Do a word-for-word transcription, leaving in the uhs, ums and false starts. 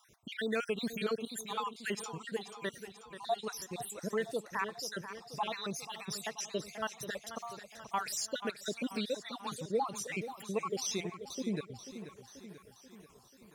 I know that Ethiopia is not a place to live with lawlessness, horrific acts of violence and sexual crimes that touch our stomachs, but Ethiopia was once a flourishing kingdom.